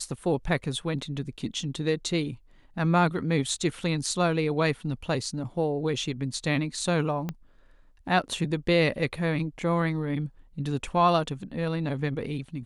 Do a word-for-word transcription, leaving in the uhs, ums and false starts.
The four packers went into the kitchen to their tea, and Margaret moved stiffly and slowly away from the place in the hall where she had been standing so long, out through the bare, echoing drawing-room into the twilight of an early November evening.